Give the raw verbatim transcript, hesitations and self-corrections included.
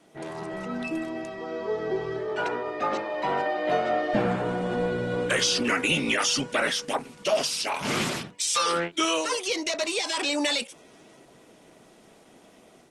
Es una niña súper espantosa. Sí. Alguien debería darle una lección.